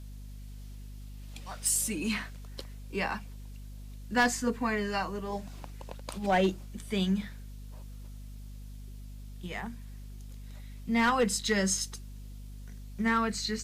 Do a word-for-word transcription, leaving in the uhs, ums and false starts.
Let's see. Yeah. That's the point of that little light thing. Yeah. Now it's just... Now it's just